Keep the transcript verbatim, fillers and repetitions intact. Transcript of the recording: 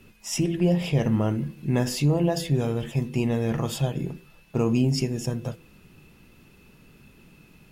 Silvia Hermann nació en la ciudad argentina de Rosario, provincia de Santa Fe.